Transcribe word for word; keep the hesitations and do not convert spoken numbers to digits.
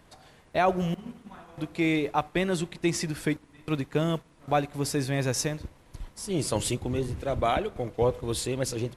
é algo muito maior do que apenas o que tem sido feito dentro de campo, o trabalho que vocês vêm exercendo? Sim, são cinco meses de trabalho, concordo com você, mas se a gente